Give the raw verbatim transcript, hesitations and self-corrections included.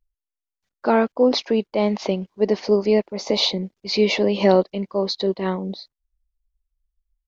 Caracol street dancing with a fluvial procession is usually held in coastal towns.